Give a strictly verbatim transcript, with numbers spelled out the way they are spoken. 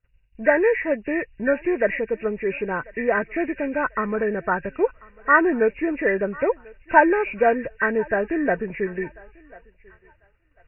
గణేష్ హెగ్డే నృత్య దర్శకత్వం చేసిన ఈ అత్యధికంగా అమ్ముడైన పాటకు ఆమె నృత్యం చేయడంతో ఖల్లాస్ గర్ల్ అనే టైటిల్ లభించింది.